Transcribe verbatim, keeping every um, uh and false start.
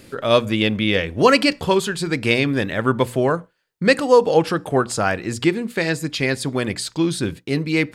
of the N B A. Want to get closer to the game than ever before? Michelob Ultra Courtside is giving fans the chance to win exclusive N B A